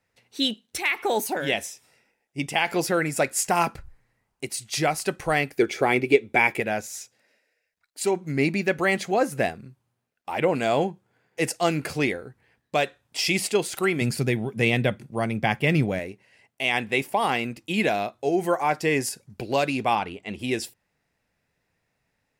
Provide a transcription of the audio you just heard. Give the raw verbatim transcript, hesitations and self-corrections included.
He tackles her. Yes. He tackles her and he's like, stop. It's just a prank. They're trying to get back at us. So maybe the branch was them. I don't know. It's unclear. But she's still screaming, so they they end up running back anyway. And they find Ida over Ate's bloody body. And he is